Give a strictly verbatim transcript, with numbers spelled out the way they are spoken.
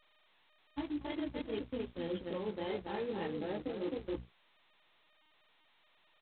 I decided to take pictures so that I remember the